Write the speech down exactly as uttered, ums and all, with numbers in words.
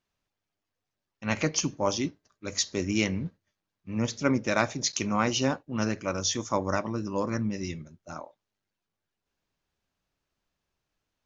En aquest supòsit, l'expedient no es tramitarà fins que no hi haja una declaració favorable de l'òrgan mediambiental.